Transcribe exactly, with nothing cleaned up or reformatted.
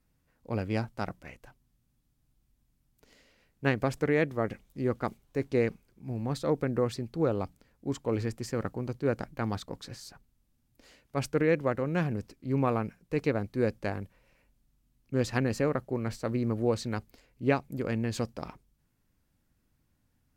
olevia tarpeita. Näin pastori Edward, joka tekee muun muassa Open Doorsin tuella uskollisesti seurakuntatyötä Damaskoksessa. Pastori Edward on nähnyt Jumalan tekevän työtään myös hänen seurakunnassa viime vuosina ja jo ennen sotaa.